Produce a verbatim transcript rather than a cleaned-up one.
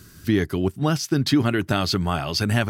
vehicle with less than two hundred thousand miles and have